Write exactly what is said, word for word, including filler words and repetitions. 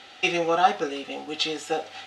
In what I believe in, which is that